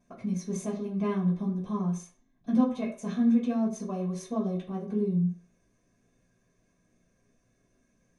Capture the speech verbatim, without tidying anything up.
Darkness was settling down upon the pass, and objects a hundred yards away were swallowed by the gloom.